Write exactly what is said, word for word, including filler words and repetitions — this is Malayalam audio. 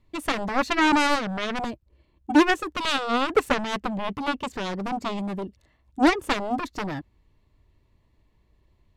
ഈ സന്തോഷവാനായ അമ്മാവനെ ദിവസത്തിലെ ഏത് സമയത്തും വീട്ടിലേക്ക് സ്വാഗതം ചെയ്യുന്നതിൽ ഞാൻ സന്തുഷ്ടനാണ്.